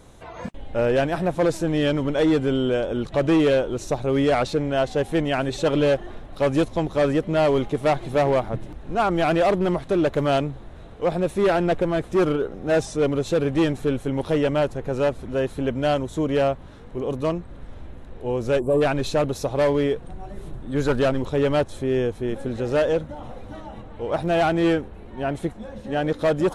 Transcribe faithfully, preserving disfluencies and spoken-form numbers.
يعني احنا فلسطينيين وبنأيد القضية الصحراوية عشان شايفين يعني الشغلة قضيتكم قضيتنا والكفاح كفاح واحد. نعم يعني أرضنا محتلة كمان، واحنا في عندنا كمان كثير ناس متشردين في في المخيمات هكذا زي في لبنان وسوريا والأردن، وزي زي يعني الشعب الصحراوي يوجد يعني مخيمات في في في الجزائر، واحنا يعني يعني في يعني قضية